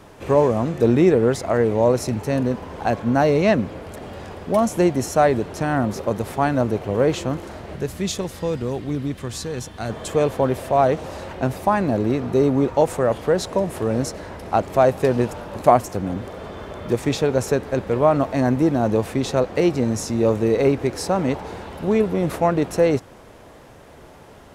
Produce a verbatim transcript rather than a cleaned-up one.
Program, the leaders' arrival is intended at nine A M Once they decide the terms of the final declaration, the official photo will be processed at twelve forty-five, and finally they will offer a press conference at five thirty afternoon. The official Gazette El Peruano and Andina, the official agency of the APEC Summit, will be informed details.